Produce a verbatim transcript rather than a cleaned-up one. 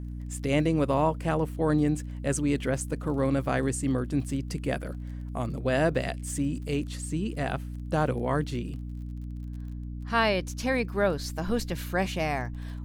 standing with all Californians as we address the coronavirus emergency together, on the web at c h c f dot org. Hi, it's Terry Gross, the host of Fresh Air.